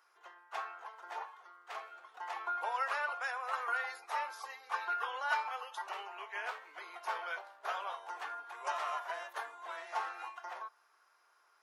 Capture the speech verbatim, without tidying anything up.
Born in Alabama, raised in Tennessee. You don't like my looks, don't look at me. Tell me, how long do I have to wait?